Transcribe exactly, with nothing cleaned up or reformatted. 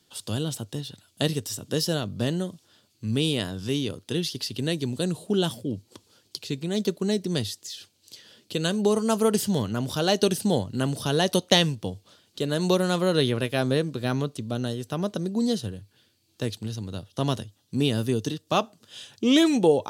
Στο έλα στα τέσσερα. Έρχεται στα τέσσερα, μπαίνω, μία, δύο, τρεις και ξεκινάει και μου κάνει hula hoop. Και ξεκινάει και κουνάει τη μέση της. Και να μην μπορώ να βρω ρυθμό, να μου χαλάει το ρυθμό, να μου χαλάει το tempo. Και να μην μπορώ να βρω ρε γευρέκα, με γάμω την Παναγία. Σταμάτα, μην κουνιέσαι ρε. Εντάξει, μην σταματάω. Σταμάτα. Μία, δύο, τρεις, παπ. Λίμπο.